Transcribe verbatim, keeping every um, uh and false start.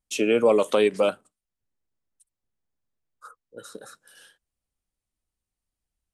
شرير ولا طيب بقى؟